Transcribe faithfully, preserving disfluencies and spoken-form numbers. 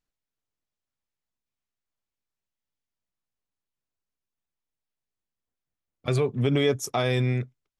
Also, wenn du jetzt ein